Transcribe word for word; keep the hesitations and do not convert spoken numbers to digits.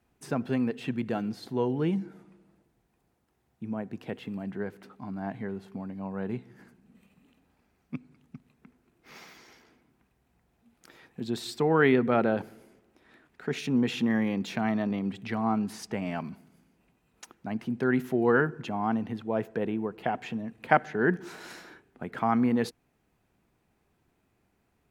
something that should be done slowly. You might be catching my drift on that here this morning already. There's a story about a Christian missionary in China named John Stam. nineteen thirty-four, John and his wife Betty were captured by communist